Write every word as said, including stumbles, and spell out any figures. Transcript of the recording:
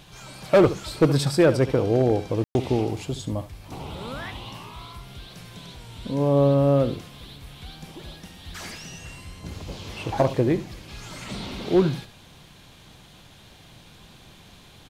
حلو تبدل شخصيات زي كذا. اوه جوكو وش اسمه و... شو الحركة دي؟ قول